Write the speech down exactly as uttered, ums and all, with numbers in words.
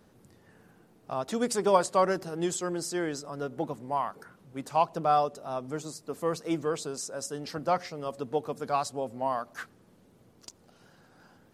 Uh, two weeks ago, I started a new sermon series on the book of Mark. We talked about uh, verses, the first eight verses as the introduction of the book of the Gospel of Mark.